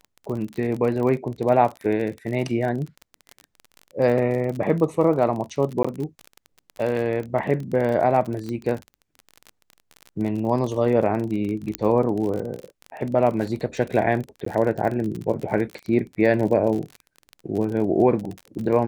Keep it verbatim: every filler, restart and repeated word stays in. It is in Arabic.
كنت باي ذا واي كنت بلعب في في نادي يعني. أه بحب اتفرج على ماتشات برضو. أه بحب العب مزيكا من وانا صغير، عندي جيتار وبحب العب مزيكا بشكل عام. كنت بحاول اتعلم برضو حاجات كتير، بيانو بقى و- و- واورجو ودرامز.